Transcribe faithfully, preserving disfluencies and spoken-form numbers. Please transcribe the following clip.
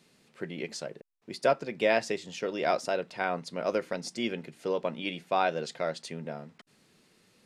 pretty excited. We stopped at a gas station shortly outside of town so my other friend Steven could fill up on E eighty-five that his car is tuned on.